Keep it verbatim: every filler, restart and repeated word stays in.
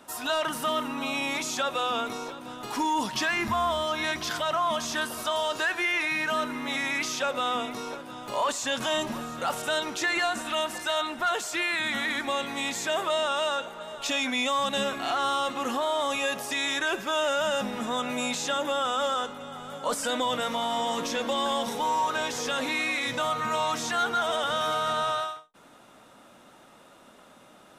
لرزان می شود کوه کی با یک خراش ساده ویران می شود. عاشق رفتن کی از رفتن پشیمان می شود. کی میان ابرهای تیره پنهان می شود. آسمان ما که با خون شهیدان روشن است.